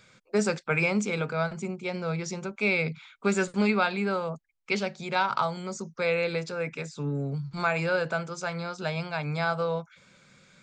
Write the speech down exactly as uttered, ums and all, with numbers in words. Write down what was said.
de su experiencia y lo que van sintiendo. Yo siento que pues es muy válido que Shakira aún no supere el hecho de que su marido de tantos años la haya engañado